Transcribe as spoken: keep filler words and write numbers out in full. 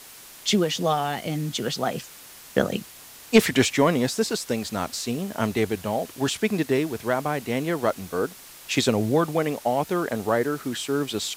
Jewish law and Jewish life, really. If you're just joining us, this is Things Not Seen. I'm David Nault. We're speaking today with Rabbi Danya Ruttenberg. She's an award-winning author and writer who serves as